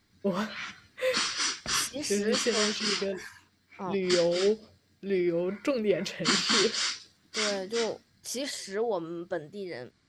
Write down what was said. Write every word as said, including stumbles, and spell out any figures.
我其其实现在是一个旅游、嗯、旅游重点城市。对，就其实我们本地人